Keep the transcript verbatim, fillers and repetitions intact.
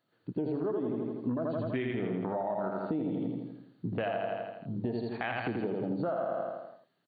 But there's a really much bigger, broader theme that this passage opens up.